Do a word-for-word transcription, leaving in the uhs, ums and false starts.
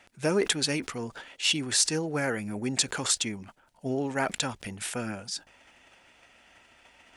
Though it was April, she was still wearing a winter costume, all wrapped up in furs.